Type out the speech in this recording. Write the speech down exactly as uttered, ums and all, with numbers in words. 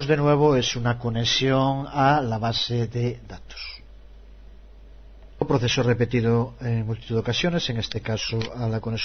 de nuevo es una conexión a la base de datos. Un proceso repetido en multitud de ocasiones, en este caso a la conexión